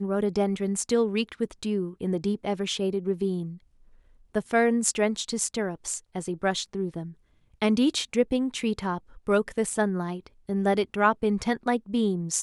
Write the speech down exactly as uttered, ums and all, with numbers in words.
Rhododendron still reeked with dew in the deep ever-shaded ravine. The ferns drenched his stirrups as he brushed through them, and each dripping treetop broke the sunlight and let it drop in tent-like beams